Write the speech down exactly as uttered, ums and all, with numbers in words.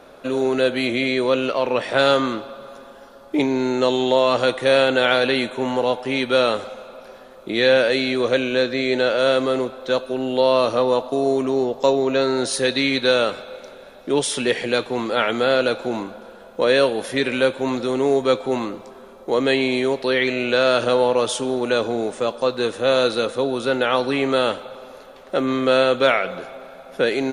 به والأرحام إن الله كان عليكم رقيبا يا أيها الذين آمنوا اتقوا الله وقولوا قولا سديدا يصلح لكم أعمالكم ويغفر لكم ذنوبكم ومن يطع الله ورسوله فقد فاز فوزا عظيما أما بعد فإن